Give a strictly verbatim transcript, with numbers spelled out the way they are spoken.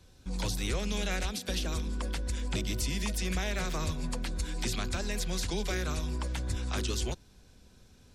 Cause they all know that I'm special. Negativity my rival. This my talent must go viral. I just want